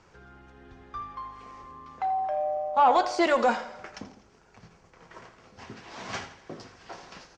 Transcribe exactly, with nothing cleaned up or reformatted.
А, вот Серега.